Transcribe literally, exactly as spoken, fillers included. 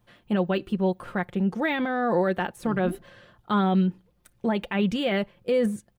you know, white people correcting grammar or that sort mm-hmm. of um, like idea is